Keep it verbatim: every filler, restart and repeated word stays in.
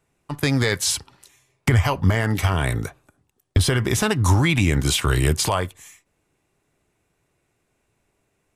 something that's going to help mankind. Instead of, it's not a greedy industry. It's like